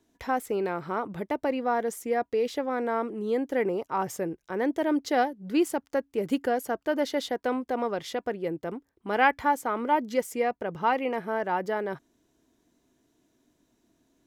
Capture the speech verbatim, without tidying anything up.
मराठा सेनाः भटपरिवारस्य पेशवानां नियन्त्रणे आसन्, अनन्तरं च द्विसप्तत्यधिक सप्तदशशतं तमवर्षपर्यन्तं मराठा साम्राज्यस्य प्रभारिणः राजानः